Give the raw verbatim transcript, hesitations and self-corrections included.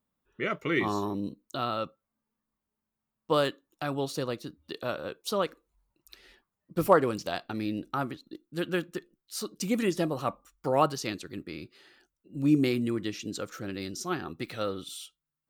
Yeah, please. Um, uh, but I will say, like, uh, so, like, before I go into that, I mean, obviously, there, there, there, so to give you an example of how broad this answer can be, we made new editions of Trinity and Scion because